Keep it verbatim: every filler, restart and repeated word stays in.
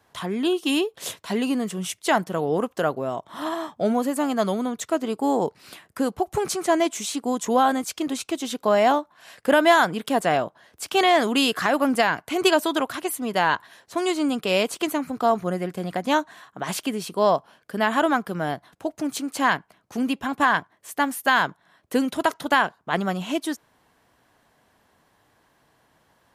달리기? 달리기는 좀 쉽지 않더라고요. 어렵더라고요. 어머 세상에 나 너무너무 축하드리고 그 폭풍 칭찬해 주시고 좋아하는 치킨도 시켜주실 거예요? 그러면 이렇게 하자요. 치킨은 우리 가요광장 텐디가 쏘도록 하겠습니다. 송유진님께 치킨 상품권 보내드릴 테니까요. 맛있게 드시고 그날 하루만큼은 폭풍 칭찬, 궁디 팡팡, 쓰담쓰담 등 토닥토닥 많이 많이 해주세요.